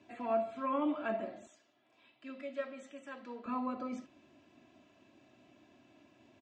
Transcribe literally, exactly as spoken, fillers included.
for from others, क्योंकि जब इसके साथ धोखा हुआ तो इस